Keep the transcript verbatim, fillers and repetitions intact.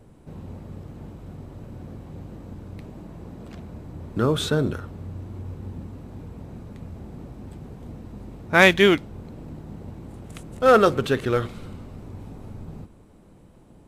No sender. Hey, dude. Uh, not particular.